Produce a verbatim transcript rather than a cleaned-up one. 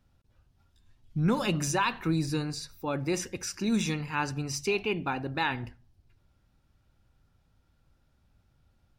No exact reasons for this exclusion has been stated by the band.